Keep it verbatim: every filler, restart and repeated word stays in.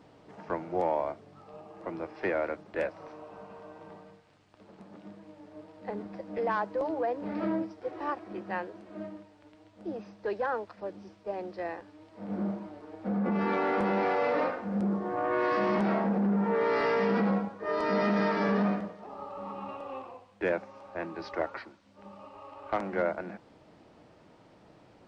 from war, from the fear of death. And Lado went with the partisans. He's too young for this danger. Death and destruction, hunger and